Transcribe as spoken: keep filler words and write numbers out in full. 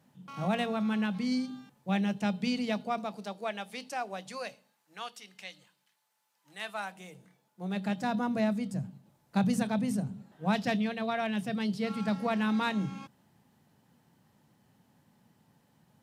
Na wale wa manabii wanatabiri ya kwamba kutakuwa na vita, wajue not in Kenya. Never again. Mumekataa mambo ya vita. Kabisa kabisa. Wacha nione wale wanasema nchi yetu itakuwa na amani.